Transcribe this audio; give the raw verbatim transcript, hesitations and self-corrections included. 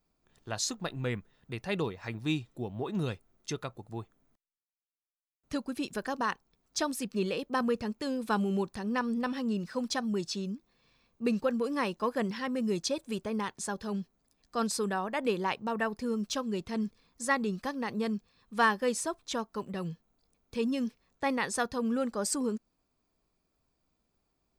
là sức mạnh mềm để thay đổi hành vi của mỗi người trước các cuộc vui. Thưa quý vị và các bạn, trong dịp nghỉ lễ ba mươi tháng tư và mùng một tháng năm năm hai nghìn không trăm mười chín, bình quân mỗi ngày có gần hai mươi người chết vì tai nạn giao thông. Con số đó đã để lại bao đau thương cho người thân, gia đình các nạn nhân và gây sốc cho cộng đồng. Thế nhưng, tai nạn giao thông luôn có xu hướng